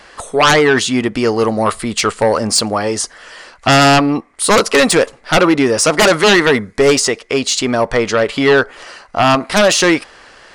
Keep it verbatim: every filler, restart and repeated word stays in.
requires you to be a little more featureful in some ways. Um, so let's get into it. How do we do this? I've got a very, very basic H T M L page right here. Um, kind of show you